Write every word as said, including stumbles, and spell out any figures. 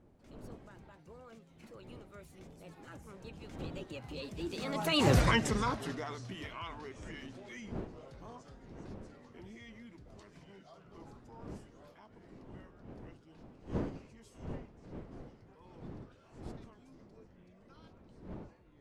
So by, by going to a university that's not going to give you a they give PhD to entertainers. Frank Sinatra got to be an honorary PhD. Huh? And here you the president of the first African-American president in history.